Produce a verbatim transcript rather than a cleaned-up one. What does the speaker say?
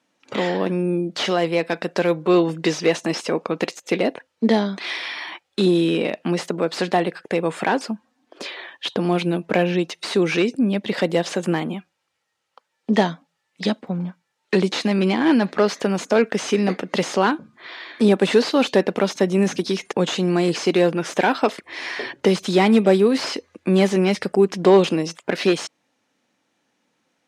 Про человека, который был в безвестности около тридцати лет. Да. И мы с тобой обсуждали как-то его фразу, что можно прожить всю жизнь, не приходя в сознание. Да, я помню. Лично меня она просто настолько сильно потрясла. И я почувствовала, что это просто один из каких-то очень моих серьезных страхов. То есть я не боюсь не занять какую-то должность в профессии.